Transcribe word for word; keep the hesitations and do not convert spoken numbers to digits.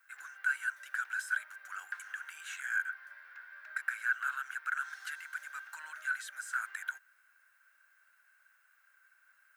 Di untayan tiga belas ribu pulau Indonesia, kekayaan alamnya pernah menjadi penyebab kolonialisme saat itu.